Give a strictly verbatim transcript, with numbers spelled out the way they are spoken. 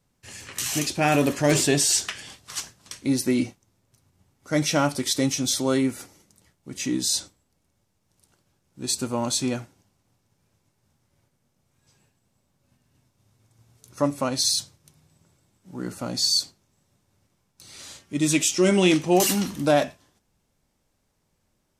Next part of the process is the crankshaft extension sleeve, which is this device here. Front face, rear face. It is extremely important that